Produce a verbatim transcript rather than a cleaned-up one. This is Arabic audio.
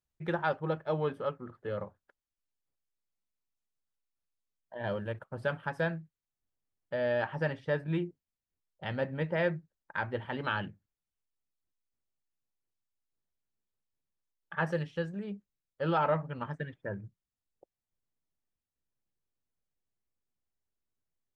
كده هحطهولك اول سؤال في الاختيارات. هقول لك حسام حسن، آه حسن الشاذلي، عماد متعب، عبد الحليم علي. حسن الشاذلي؟ ايه اللي عرفك انه حسن الشاذلي؟